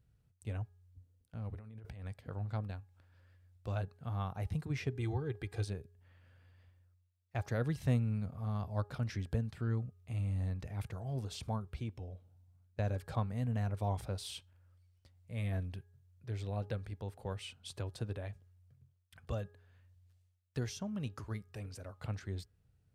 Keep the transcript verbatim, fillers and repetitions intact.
You know, uh, we don't need to panic. Everyone calm down. But uh, I think we should be worried because it, after everything uh, our country's been through, and after all the smart people that have come in and out of office, and there's a lot of dumb people, of course, still to the day, but there's so many great things that our country has